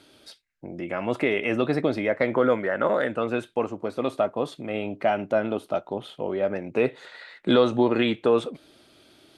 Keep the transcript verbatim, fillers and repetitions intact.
Digamos que es lo que se consigue acá en Colombia, ¿no? Entonces, por supuesto, los tacos, me encantan los tacos, obviamente. Los burritos.